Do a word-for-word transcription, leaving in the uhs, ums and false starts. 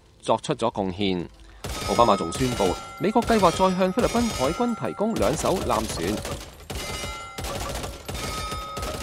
作出咗貢獻。奧巴馬仲宣布，美國計劃再向菲律賓海軍提供兩艘艦船。